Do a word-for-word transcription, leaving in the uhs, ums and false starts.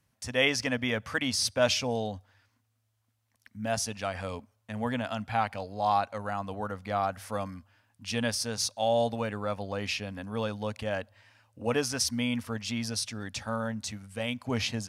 today is going to be a pretty special message, I hope. And we're going to unpack a lot around the Word of God from Genesis all the way to Revelation and really look at what does this mean for Jesus to return to vanquish his